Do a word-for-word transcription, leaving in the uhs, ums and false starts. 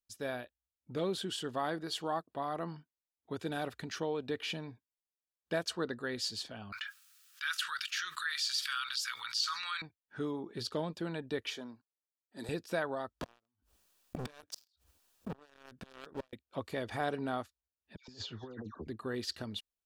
is that those who survive this rock bottom with an out-of-control addiction, that's where the grace is found. That's where the true grace is found, is that when someone who is going through an addiction and hits that rock bottom, that's where they're like, okay, I've had enough, and this is where the, the grace comes